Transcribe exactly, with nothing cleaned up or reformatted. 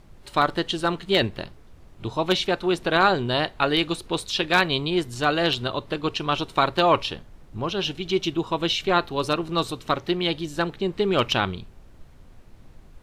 otwarte czy zamknięte. Duchowe światło jest realne, ale jego spostrzeganie nie jest zależne od tego, czy masz otwarte oczy. Możesz widzieć duchowe światło zarówno z otwartymi, jak i z zamkniętymi oczami.